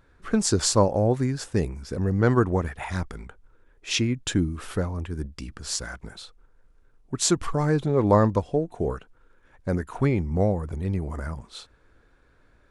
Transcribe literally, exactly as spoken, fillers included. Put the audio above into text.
The princess saw all these things and remembered what had happened. She, too, fell into the deepest sadness, which surprised and alarmed the whole court, and the queen more than anyone else.